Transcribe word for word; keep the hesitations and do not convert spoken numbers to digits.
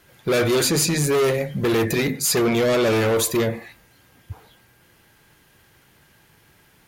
La diócesis de Velletri se unió a la de Ostia.